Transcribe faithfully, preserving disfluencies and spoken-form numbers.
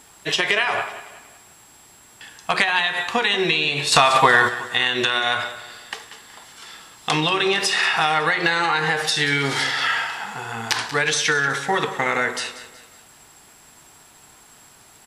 and check it out. Okay, I have put in the software and uh, I'm loading it. Uh, right now I have to uh, register for the product.